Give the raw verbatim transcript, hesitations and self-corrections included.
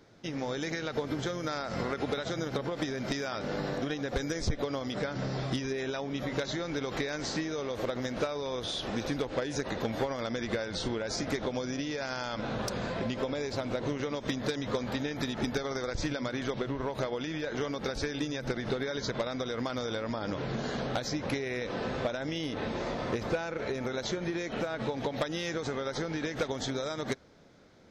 El eje es la construcción de una recuperación de nuestra propia identidad, de una independencia económica y de la unificación de lo que han sido los fragmentados distintos países que conforman la América del Sur. Así que, como diría Nicomedes de Santa Cruz, yo no pinté mi continente ni pinté verde Brasil, amarillo Perú, roja Bolivia, yo no tracé líneas territoriales separando al hermano del hermano. Así que para mí estar en relación directa con compañeros, en relación directa con ciudadanos que